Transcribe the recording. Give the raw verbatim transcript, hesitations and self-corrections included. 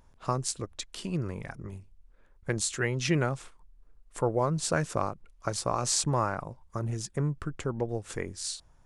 Hans looked keenly at me, and strange enough, for once I thought I saw a smile on his imperturbable face.